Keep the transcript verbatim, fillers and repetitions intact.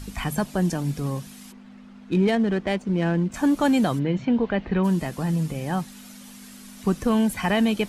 다섯 번 정도, 일 년으로 따지면 천 건이 넘는 신고가 들어온다고 하는데요. 보통 사람에게